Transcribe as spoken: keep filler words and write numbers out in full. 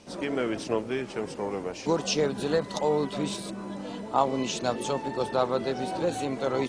კი მე ვიცნობდი ჩემს ცხოვრებაში. გორჩი შევძლებთ ყოველთვის აღნიშნავთ სოფიკოს დაბადების დღეს, იმიტომ რომ